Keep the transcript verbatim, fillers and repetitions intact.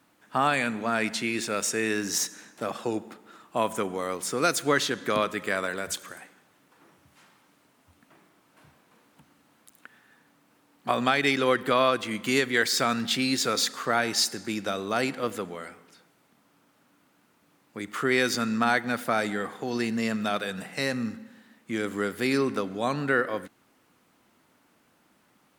How and why Jesus is the hope of the world. So let's worship God together. Let's pray. Almighty Lord God, you gave your Son Jesus Christ to be the light of the world. We praise and magnify your holy name, that in him you have revealed the wonder of